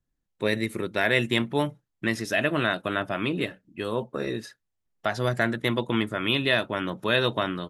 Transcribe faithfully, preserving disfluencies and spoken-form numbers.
pues disfrutar el tiempo necesario con la, con la familia. Yo pues paso bastante tiempo con mi familia cuando puedo, cuando